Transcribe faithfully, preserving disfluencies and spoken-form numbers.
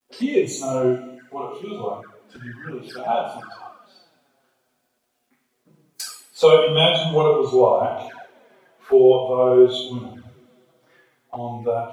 Kids know what it feels like to be really sad sometimes. So imagine what it was like for those women on that